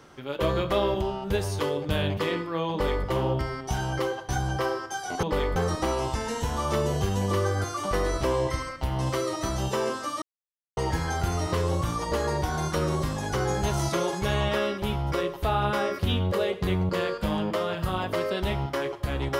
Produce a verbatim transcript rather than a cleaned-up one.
Give a dog a bone, this old man came rolling home. Rolling home. This old man, he played five, he played knick-knack on my hive with a knick-knack paddywhack.